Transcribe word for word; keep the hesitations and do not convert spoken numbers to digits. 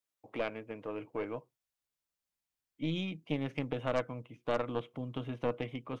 clanes dentro del juego. Y tienes que empezar a conquistar los puntos estratégicos